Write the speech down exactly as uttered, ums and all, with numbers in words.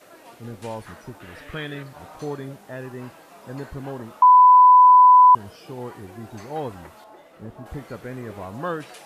It involves meticulous planning, recording, editing, and then promoting to ensure it reaches all of you. And if you picked up any of our merch,